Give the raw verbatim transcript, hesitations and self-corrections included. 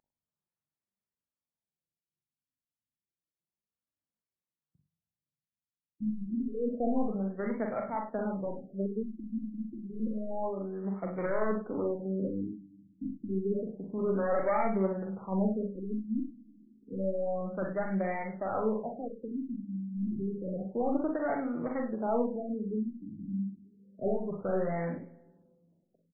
الثانوية بالنسبة لي كانت أصعب سنة بجد، بدرس الدنيا والمحاضرات والكليات الكتير اللي ورا بعض والامتحانات والحاجات دي. آه، كانت جامدة يعني. فأول أصعب سنة كانت هو ده كده بقى الواحد بيتعود يعني يدرس أوقات قصيرة يعني.